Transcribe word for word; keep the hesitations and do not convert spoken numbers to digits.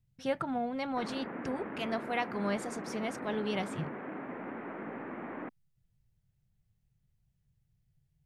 Quiero como un emoji tú que no fuera como esas opciones, ¿cuál hubiera sido?